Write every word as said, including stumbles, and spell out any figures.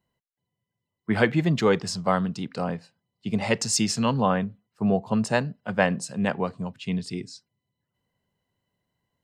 We hope you've enjoyed this environment deep dive. You can head to C S U N online for more content, events, and networking opportunities.